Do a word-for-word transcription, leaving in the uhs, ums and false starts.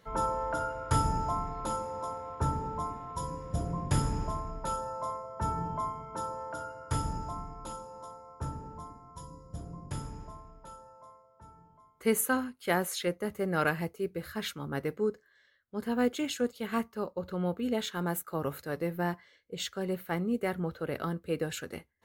تسا که از شدت ناراحتی به خشم آمده بود، متوجه شد که حتی اتومبیلش هم از کار افتاده و اشکال فنی در موتور آن پیدا شده.